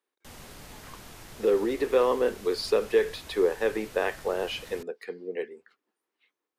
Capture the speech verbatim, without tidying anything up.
The redevelopment was subject to a heavy backlash in the community.